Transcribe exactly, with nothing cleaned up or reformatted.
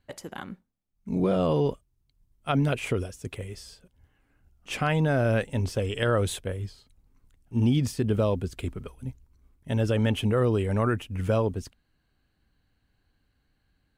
to them? Well, I'm not sure that's the case. China in, say, aerospace needs to develop its capability. And as I mentioned earlier, in order to develop its